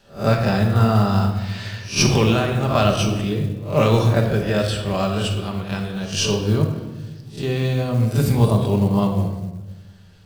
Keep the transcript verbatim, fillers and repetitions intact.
Δάκα, ένα σουκολάκι, ένα παρατσούκλι. Τώρα, εγώ είχα κάτι παιδιά τις προάλλες που είχαμε κάνει ένα επεισόδιο και δεν θυμόταν το όνομά μου.